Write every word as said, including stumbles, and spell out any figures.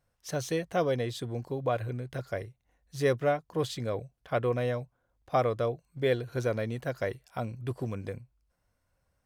सासे थाबायनाय सुबुंखौ बारहोनो थाखाय जेब्रा क्रसिंआव थाद'नायाव भारतआव बेल होजानायनि थाखाय आं दुखु मोनदों।